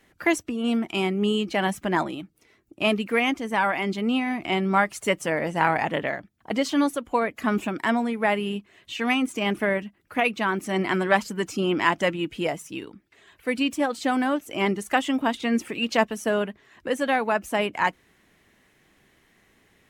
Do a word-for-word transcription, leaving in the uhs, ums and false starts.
Chris Beam, and me, Jenna Spinelli. Andy Grant is our engineer, and Mark Stitzer is our editor. Additional support comes from Emily Reddy, Shireen Stanford, Craig Johnson, and the rest of the team at W P S U. For detailed show notes and discussion questions for each episode, visit our website at